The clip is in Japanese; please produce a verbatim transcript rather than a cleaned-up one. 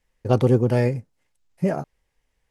がどれぐらい、いや、